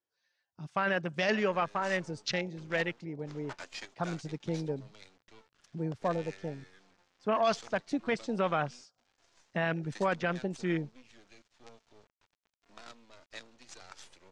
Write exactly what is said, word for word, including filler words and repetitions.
I find that the value of our finances changes radically when we come into the kingdom. We will follow the King. So I ask like two questions of us um, before I jump into